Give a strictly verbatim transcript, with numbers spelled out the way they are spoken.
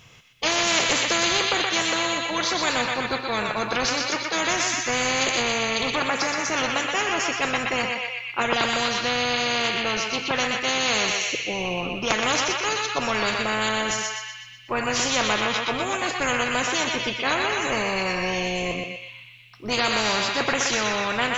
Eh, estoy impartiendo un curso, bueno, junto con otros instructores de eh, información en salud mental. Básicamente hablamos de los diferentes eh, diagnósticos, como los más, pues no sé si llamarlos comunes, pero los más identificables de, de digamos, depresión,